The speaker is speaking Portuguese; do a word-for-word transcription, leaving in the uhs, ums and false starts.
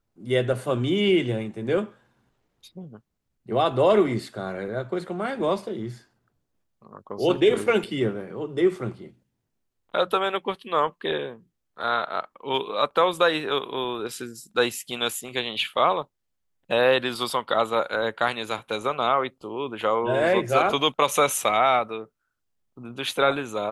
e é da família, entendeu? Sim. Eu adoro isso, cara. É a coisa que eu mais gosto é isso. Ah, com Odeio certeza. franquia, velho. Odeio franquia. Eu também não curto não, porque a- a- o- até os da, o- o- esses da esquina assim que a gente fala, é, eles usam casa, é, carnes artesanal e tudo, já os É, outros é exato. tudo processado, tudo industrializado.